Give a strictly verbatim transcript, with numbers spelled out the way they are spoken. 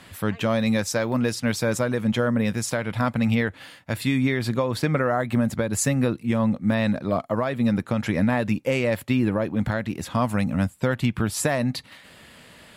for joining us. Uh, one listener says, I live in Germany and this started happening here a few years ago. Similar arguments about a single young men lo- arriving in the country, and now the A F D, the right-wing party, is hovering around thirty percent.